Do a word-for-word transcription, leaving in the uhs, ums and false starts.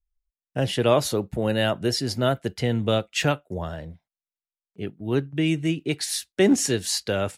I should also point out this is not the ten buck Chuck wine. It would be the expensive stuff